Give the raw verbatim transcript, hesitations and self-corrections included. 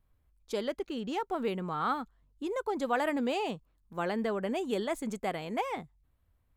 செல்லத்துக்கு இடியாப்பம் வேணுமா? இன்னும் கொஞ்சம் வளரணுமே. வளர்ந்த உடனே எல்லாம் செஞ்சு தர்றேன் என்ன?